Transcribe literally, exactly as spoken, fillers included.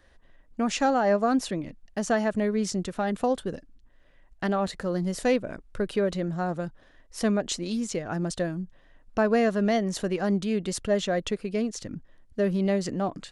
nor shall I of answering it, as I have no reason to find fault with it. An article in his favour procured him, however, so much the easier, I must own, by way of amends for the undue displeasure I took against him, though he knows it not.